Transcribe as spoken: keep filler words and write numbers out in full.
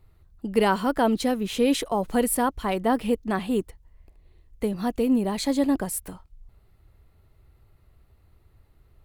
ग्राहक आमच्या विशेष ऑफरचा फायदा घेत नाहीत तेव्हा ते निराशाजनक असतं.